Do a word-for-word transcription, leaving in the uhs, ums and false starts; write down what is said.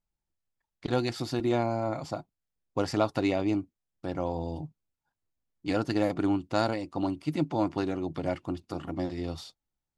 Creo que eso sería, o sea, por ese lado estaría bien, pero y ahora te quería preguntar, eh, ¿cómo en qué tiempo me podría recuperar con estos remedios?